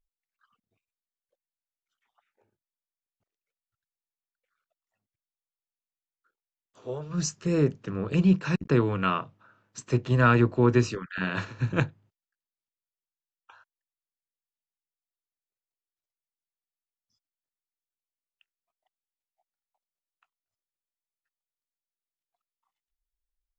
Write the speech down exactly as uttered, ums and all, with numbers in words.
ホームステイってもう絵に描いたような素敵な旅行ですよね。